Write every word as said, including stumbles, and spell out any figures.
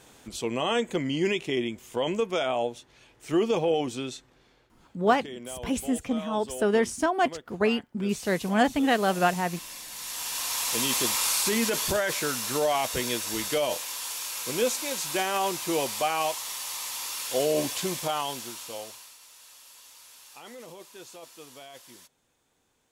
And so now I'm communicating from the valves through the hoses. What okay, spices can help. Open. So there's so much great research. And one of the things I love about having... And you can see the pressure dropping as we go. When this gets down to about, oh, two pounds or so, I'm going to hook this up to the vacuum.